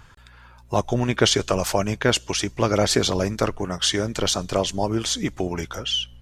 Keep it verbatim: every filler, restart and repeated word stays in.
La comunicació telefònica és possible gràcies a la interconnexió entre centrals mòbils i públiques.